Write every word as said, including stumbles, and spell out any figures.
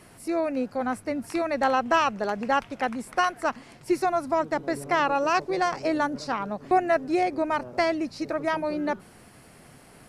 Con astensione dalla D A D, la didattica a distanza, si sono svolte a Pescara, L'Aquila e Lanciano. Con Diego Martelli ci troviamo in